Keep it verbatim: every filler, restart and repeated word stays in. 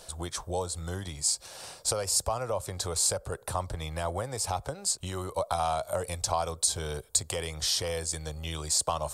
which was Moody's. So they spun it off into a separate company. Now, when this happens, you uh, are entitled to, to getting shares in the newly spun off